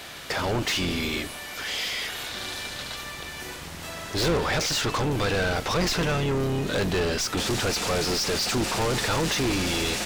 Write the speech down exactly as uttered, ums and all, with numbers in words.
County. So, herzlich willkommen bei der Preisverleihung des Gesundheitspreises des Two Point County.